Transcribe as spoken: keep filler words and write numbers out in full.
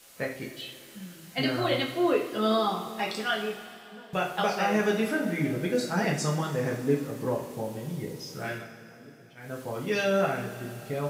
package. And the food, and the food. Oh, I cannot live. But but I have a different view, you know, because I am someone that have lived abroad for many years, right? I lived in China for a year, I have been in K L